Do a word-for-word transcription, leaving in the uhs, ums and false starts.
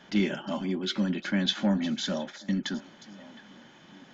idea how he was going to transform himself into